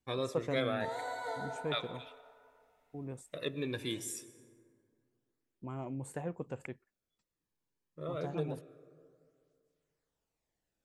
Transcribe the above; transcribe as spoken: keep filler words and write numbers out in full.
خلاص مش جاي عشان معاك. مش فاكر أول. أصلا. قول يا اسطى. ابن النفيس. ما مستحيل كنت أفتكر. اه، قلت ابن إحنا النفيس.